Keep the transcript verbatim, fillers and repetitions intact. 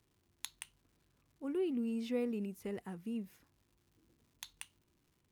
Olú ìlú Israeli ni Tel Aviv.